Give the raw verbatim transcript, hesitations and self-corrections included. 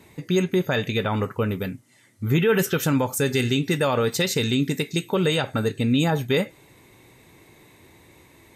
PLP ফাইলটিকে download করে নেবেন। ভিডিও ডেসক্রিপশন বক্সে যে লিঙ্কটি দেওয়া রয়েছে সেই লিঙ্কটিতে ক্লিক করলেই আপনাদেরকে নিয়ে আসবে